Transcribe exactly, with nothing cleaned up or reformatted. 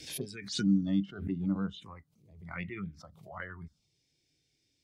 physics and the nature of the universe like maybe I do. And it's like, why are we